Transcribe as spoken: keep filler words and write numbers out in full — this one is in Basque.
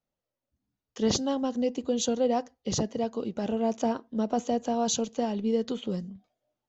Tresna magnetikoen sorrerak, esaterako iparrorratza, mapa zehatzagoa sortzea ahalbidetu zuen.